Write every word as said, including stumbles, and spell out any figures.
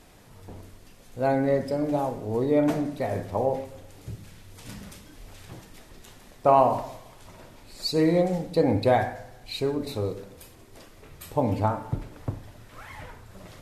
让你证到无因解脱，到适应正在修持碰上。